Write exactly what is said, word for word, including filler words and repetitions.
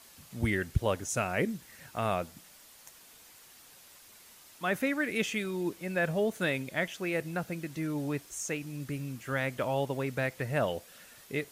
weird plug aside, uh, my favorite issue in that whole thing actually had nothing to do with Satan being dragged all the way back to hell. It